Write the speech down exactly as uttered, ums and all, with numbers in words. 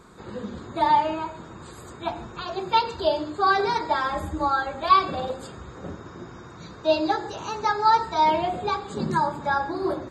The, the elephant came, followed the small rabbit. They looked in the water, reflection of the moon.